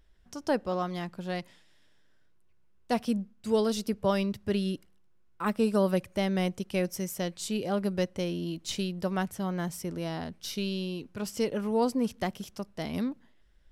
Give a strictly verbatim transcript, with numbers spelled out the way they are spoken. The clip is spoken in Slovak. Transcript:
Toto je podľa mňa akože taký dôležitý point pri akejkoľvek téme týkajúcej sa či el gé bé té í, či domáceho násilia, či proste rôznych takýchto tém,